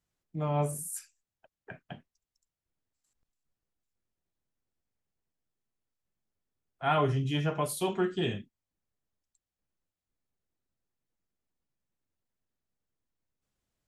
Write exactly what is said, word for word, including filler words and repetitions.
Nossa. Ah, hoje em dia já passou, por quê?